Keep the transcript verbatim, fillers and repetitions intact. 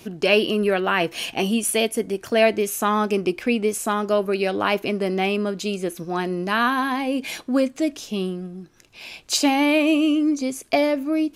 day in your life. And he said to declare this song and decree this song over your life in the name of Jesus. One night with the King changes everything.